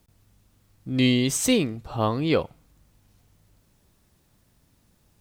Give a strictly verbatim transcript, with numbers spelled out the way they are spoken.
女性朋友